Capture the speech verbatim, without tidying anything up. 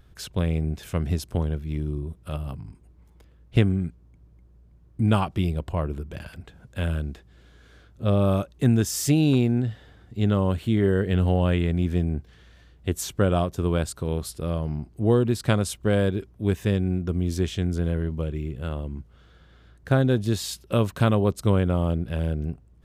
explained from his point of view, um, him not being a part of the band. And uh, in the scene, you know, here in Hawaii, and even it's spread out to the West Coast, um, word is kind of spread within the musicians and everybody, um, kind of just of kind of what's going on. And